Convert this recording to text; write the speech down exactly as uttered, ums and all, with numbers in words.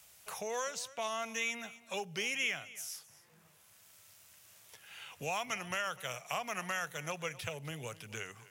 corresponding obedience. Well, I'm in America. I'm in America. Nobody tells me what to do.